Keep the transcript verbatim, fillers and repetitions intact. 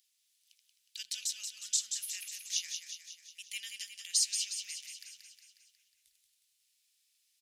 Tots els balcons són de ferro forjat i tenen decoració geomètrica.